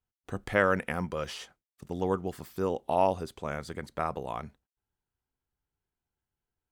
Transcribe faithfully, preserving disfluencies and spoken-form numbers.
Prepare an ambush, for the Lord will fulfill all his plans against Babylon.